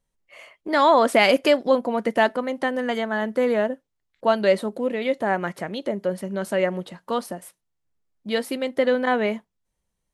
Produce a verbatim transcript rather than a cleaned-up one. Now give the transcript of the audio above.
No, o sea, es que bueno, como te estaba comentando en la llamada anterior, cuando eso ocurrió yo estaba más chamita, entonces no sabía muchas cosas. Yo sí me enteré una vez.